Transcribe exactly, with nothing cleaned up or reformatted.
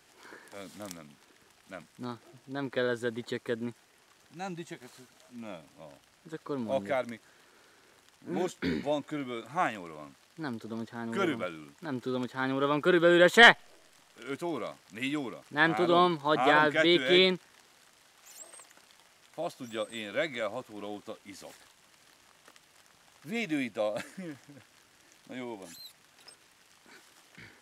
Nem, nem, nem. Na, nem kell ezzel dicsekedni. Nem dicsekedni? Nem. Ah. Ez akkor mondja. Akármi. Most van körülbelül, hány óra van? Nem tudom, hogy hány óra körülbelül. Van. Nem tudom, hogy hány óra van, körülbelülre se! öt óra? négy óra? Nem három, tudom, hagyjál három, kettő, békén. Egy. Azt tudja, én reggel hat óra óta izok. Védőital. Na jó van.